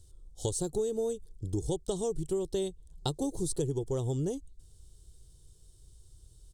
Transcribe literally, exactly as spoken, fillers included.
সঁচাকৈয়ে মই দুসপ্তাহৰ ভিতৰতে আকৌ খোজ কাঢ়িব পৰা হ'মনে?